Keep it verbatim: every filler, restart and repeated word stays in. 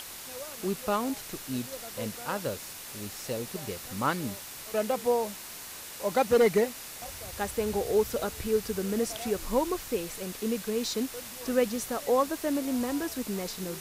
We pound to eat and others we sell to get money. Kasengo also appealed to the Ministry of Home Affairs and Immigration to register all the family members with national